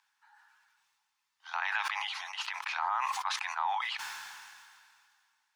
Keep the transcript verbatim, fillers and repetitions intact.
Leider bin ich mir nicht im Klaren, was genau ich...